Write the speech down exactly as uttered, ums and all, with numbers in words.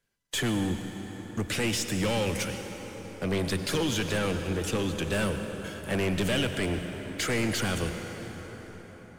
to replace the Yaldry. I mean, they closed it down when they closed it down. And in developing train travel